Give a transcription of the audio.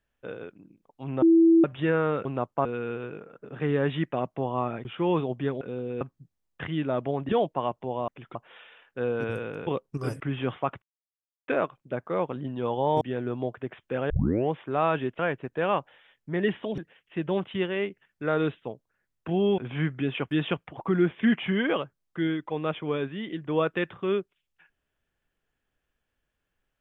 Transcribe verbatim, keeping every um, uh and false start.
euh, on n'a pas bien, on n'a pas euh, réagi par rapport à quelque chose, ou bien euh, pris la bonne décision par rapport à quelque chose. Mhm. Euh, pour, euh, Ouais. plusieurs facteurs, d'accord, l'ignorance, ou bien le manque d'expérience, l'âge, et cetera, et cetera. Mais l'essentiel, c'est d'en tirer la leçon. Pour, vu bien sûr, bien sûr, pour que le futur que qu'on a choisi, il doit être